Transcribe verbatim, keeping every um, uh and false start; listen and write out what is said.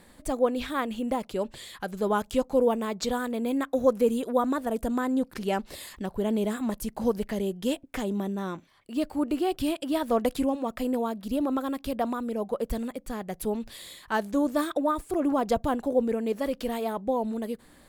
tagwo ni Han Hindakyo thutha wakio kurwa na njira nene na uhuthiri wa matharaita ma nuclear na kwiranira matikuhuthika ringi kaimana. Gikundi giki giathondekirwo mwaka-ini wa ngiri ĩmwe magana kenda ma mĩrongo ĩtano na ĩtandatũ thutha wa bũrũri wa Japan kugumirwo ni tharĩkĩra ya bomu na